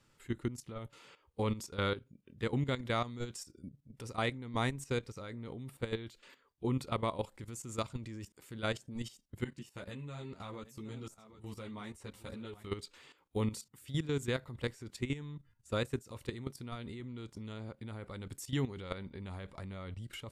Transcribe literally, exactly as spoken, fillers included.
für Künstler. Und äh, der Umgang damit, das eigene Mindset, das eigene Umfeld und aber auch gewisse Sachen, die sich vielleicht nicht wirklich verändern, aber zumindest, wo sein Mindset verändert wird. Und viele sehr komplexe Themen, sei es jetzt auf der emotionalen Ebene innerhalb einer Beziehung oder innerhalb einer Liebschaft